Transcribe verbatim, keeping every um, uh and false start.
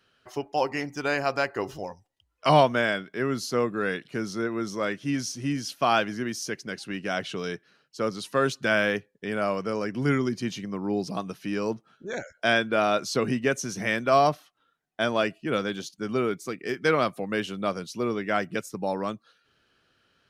football game today. How'd that go for him? Oh man, it was so great because it was like he's he's five. He's gonna be six next week, actually. So it's his first day. You know, they're like literally teaching him the rules on the field. Yeah. And uh, so he gets his hand off, and like you know, they just they literally it's like it, they don't have formation, nothing. It's literally the guy gets the ball run.